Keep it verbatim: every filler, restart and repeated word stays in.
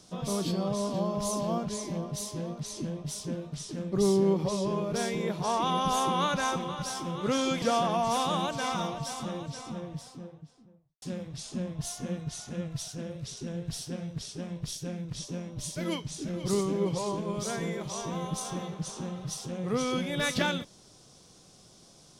روح و ریحانم رو جانم روح و ریحان روی لکل